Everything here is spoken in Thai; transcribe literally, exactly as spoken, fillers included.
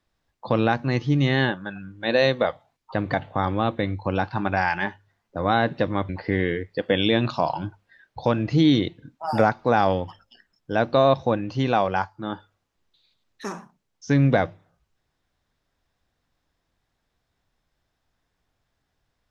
คนรักในที่เนี้ยมันไม่ได้แบบจำกัดความว่าเป็นคนรักธรรมดานะแต่ว่าจะมาคือจะเป็นเรื่องของคนที่รักเราแล้วก็คนที่เรารักเนาะค่ะซึ่งแบบ